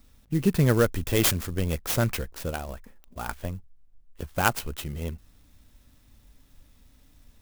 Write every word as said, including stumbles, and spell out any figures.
"You're getting a reputation for being eccentric," said Alec, laughing, "if that's what you mean."